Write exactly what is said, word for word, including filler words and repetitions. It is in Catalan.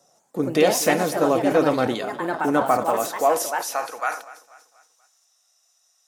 Conté escenes de la vida de Maria, una part de les quals s'ha trobat